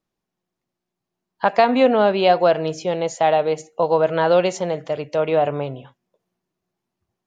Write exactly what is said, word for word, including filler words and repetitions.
A cambio no había guarniciones árabes o gobernadores en el territorio armenio.